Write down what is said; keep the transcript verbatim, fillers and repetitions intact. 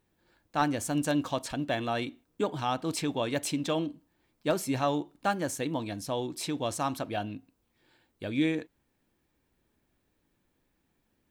單日新增確診病例喐下都超過一千宗，有時候單日死亡人數超過三十人。由於